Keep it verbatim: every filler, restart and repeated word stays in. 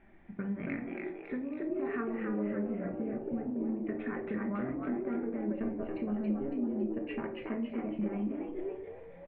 From there, switching to how we live, where we, when, when we subtracted one, instead we're going to jump up to one hundred, and when we subtract ten to get ninety.